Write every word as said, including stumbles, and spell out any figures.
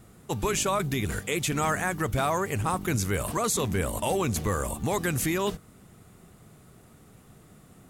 Bush Hog Dealer, H and R AgriPower in Hopkinsville, Russellville, Owensboro, Morganfield,